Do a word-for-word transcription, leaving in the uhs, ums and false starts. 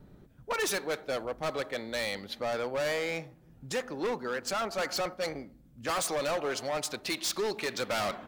What is it with the Republican names, by the way? Dick Lugar, it sounds like something Jocelyn Elders wants to teach school kids about.